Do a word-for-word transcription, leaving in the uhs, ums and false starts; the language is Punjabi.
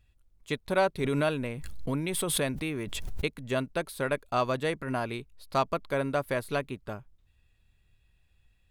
ਚਿਥਰਾ ਥਿਰੂਨਲ ਨੇ ਉੱਨੀ ਸੌ ਸੈਂਤੀ ਵਿੱਚ ਇੱਕ ਜਨਤਕ ਸੜਕ ਆਵਾਜਾਈ ਪ੍ਰਣਾਲੀ ਸਥਾਪਤ ਕਰਨ ਦਾ ਫੈਸਲਾ ਕੀਤਾ।